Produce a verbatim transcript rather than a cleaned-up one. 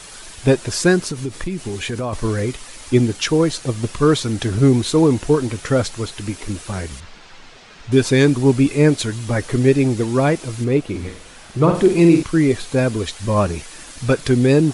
that the sense of the people should operate in the choice of the person to whom so important a trust was to be confided. This end will be answered by committing the right of making it, not to any pre-established body, but to men